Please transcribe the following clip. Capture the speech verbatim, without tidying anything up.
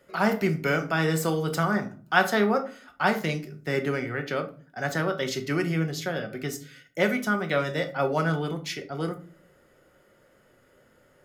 I've been burnt by this all the time. I tell you what, I think they're doing a great job, and I tell you what, they should do it here in Australia because every time I go in there, I want a little chi- a little